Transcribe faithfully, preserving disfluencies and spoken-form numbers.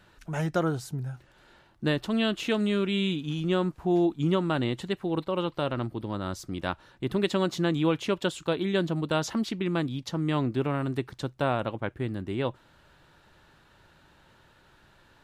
많이 떨어졌습니다. 네, 청년 취업률이 이 년 포, 이 년 만에 최대폭으로 떨어졌다라는 보도가 나왔습니다. 예, 통계청은 지난 이월 취업자 수가 일 년 전보다 삼십일만 이천 명 늘어나는 데 그쳤다라고 발표했는데요.